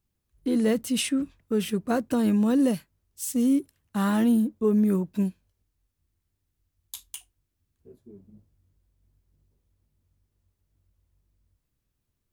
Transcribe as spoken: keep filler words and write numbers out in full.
Ilẹ̀ ti ṣú, òṣùpá tan ìmọ́lẹ̀ sí ààrin omi òkun.